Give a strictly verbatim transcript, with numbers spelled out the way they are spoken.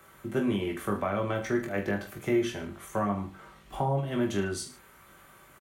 the need for biometric identification from palm images